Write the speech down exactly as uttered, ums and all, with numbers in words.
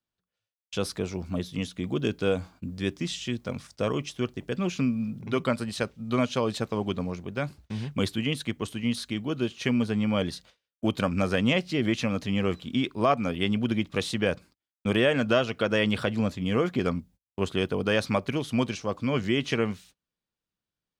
сейчас скажу, мои студенческие годы, это две тысячи второй, две тысячи четвёртый, две тысячи пятый, ну, в общем, до конца десятого, до начала две тысячи десятого года, может быть, да? Uh-huh. Мои студенческие, постстуденческие годы, чем мы занимались? Утром на занятия, вечером на тренировки. И ладно, я не буду говорить про себя, но реально даже, когда я не ходил на тренировки, там, после этого, да, я смотрел, смотришь в окно вечером,